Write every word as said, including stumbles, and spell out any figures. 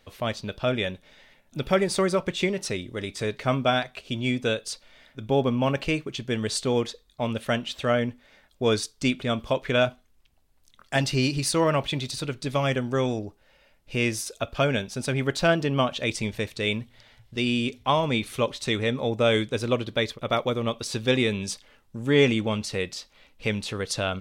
fighting Napoleon. Napoleon saw his opportunity, really, to come back. He knew that the Bourbon monarchy, which had been restored on the French throne, was deeply unpopular. And he, he saw an opportunity to sort of divide and rule his opponents. And so he returned in March eighteen fifteen. The army flocked to him, although there's a lot of debate about whether or not the civilians really wanted him to return.